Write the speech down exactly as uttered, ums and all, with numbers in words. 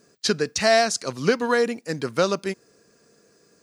to the task of liberating and developing